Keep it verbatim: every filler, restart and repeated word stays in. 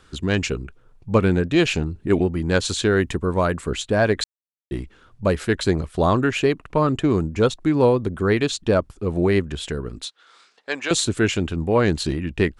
as mentioned, but in addition, it will be necessary to provide for static stability by fixing a flounder-shaped pontoon just below the greatest depth of wave disturbance, and just sufficient in buoyancy to take